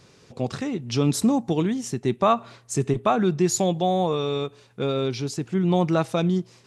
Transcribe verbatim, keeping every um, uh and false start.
rencontré, Jon Snow, pour lui, c'était pas, c'était pas le descendant, euh, euh, je sais plus le nom de la famille,